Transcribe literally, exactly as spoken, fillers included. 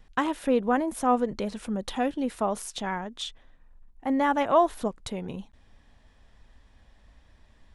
I have freed one insolvent debtor from a totally false charge, and now they all flock to me.